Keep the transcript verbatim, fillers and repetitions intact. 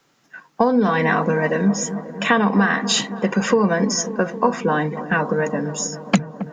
Online algorithms cannot match the performance of offline algorithms.